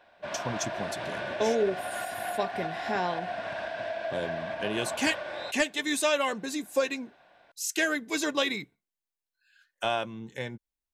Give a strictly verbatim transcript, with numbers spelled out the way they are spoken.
twenty-two points of damage. Oh, fucking hell. Um, and he goes, can't, can't give you sidearm, busy fighting scary wizard lady. Um, and